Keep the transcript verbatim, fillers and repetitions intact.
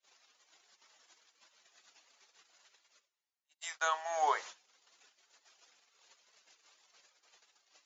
Иди домой.